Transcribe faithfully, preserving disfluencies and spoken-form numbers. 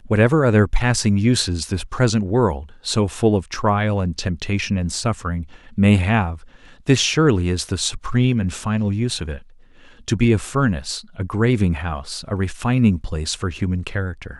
Whatever other passing uses this present world, so full of trial and temptation and suffering, may have, this surely is the supreme and final use of it, to be a furnace, a graving house, a refining place for human character.